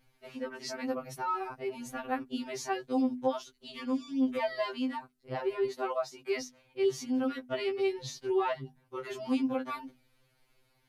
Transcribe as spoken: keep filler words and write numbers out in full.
Leído precisamente porque estaba en Instagram y me saltó un post y yo nunca en la vida había visto algo así, que es el síndrome premenstrual, porque es muy importante.